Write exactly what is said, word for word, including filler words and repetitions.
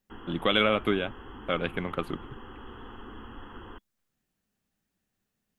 ¿Y cuál era la tuya? La verdad es que nunca supe.